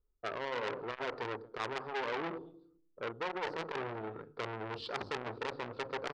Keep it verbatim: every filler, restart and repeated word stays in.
اه لا لا، كانت طعمها حلو قوي. البرجر أصلا كان كان مش أحسن من الفراخ اللي فاتت،